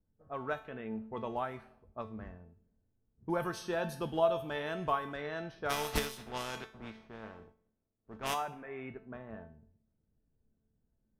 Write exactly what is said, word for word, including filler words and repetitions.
a reckoning for the life of man. Whoever sheds the blood of man, by man shall his blood be shed. For God made man